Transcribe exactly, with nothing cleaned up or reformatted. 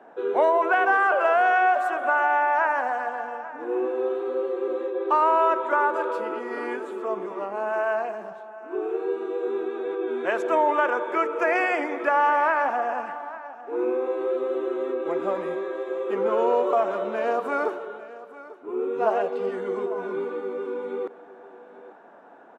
Won't let our love survive or dry the tears from your eyes. Let's don't let a good thing die. When, honey, you know I've never lied to you.